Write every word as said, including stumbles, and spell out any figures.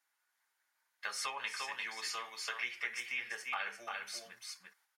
Der Sonic Seducer verglich den Stil des Albums mit